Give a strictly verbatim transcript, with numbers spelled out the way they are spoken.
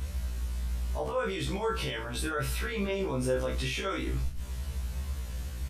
Although I've used more cameras, there are three main ones that I'd like to show you.